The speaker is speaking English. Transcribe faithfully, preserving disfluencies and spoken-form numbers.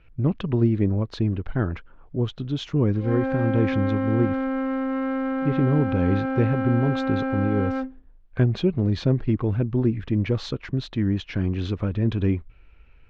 Not to believe in what seemed apparent was to destroy the very foundations of belief. Yet in old days there had been monsters on the earth, and certainly some people had believed in just such mysterious changes of identity.